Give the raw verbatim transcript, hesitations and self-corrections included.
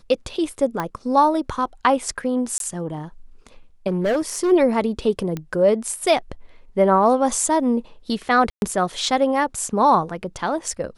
It tasted like lollipop ice cream soda. And no sooner had he taken a good sip than all of a sudden he found himself shutting up small like a telescope.